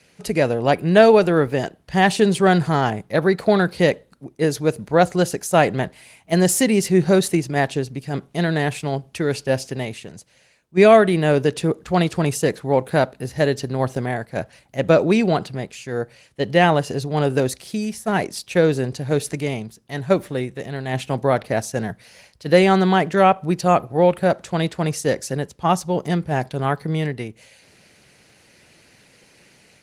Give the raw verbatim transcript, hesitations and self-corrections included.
together like no other event. Passions run high. Every corner kick is with breathless excitement, and the cities who host these matches become international tourist destinations. We already know the twenty twenty-six World Cup is headed to North America, but we want to make sure that Dallas is one of those key sites chosen to host the games, and hopefully the International Broadcast Center. Today on the Mic Drop, we talk World Cup twenty twenty-six and its possible impact on our community.